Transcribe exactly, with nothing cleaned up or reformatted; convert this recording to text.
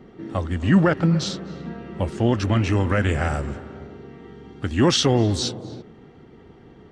I'll give you weapons, or forge ones you already have. With your souls,